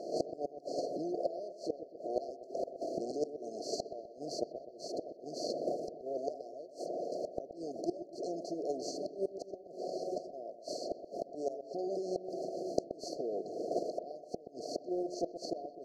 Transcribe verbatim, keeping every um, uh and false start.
You also like living stones, stones in your life are being built into a spiritual house. We are holy priesthood, offering spiritual sacrifice.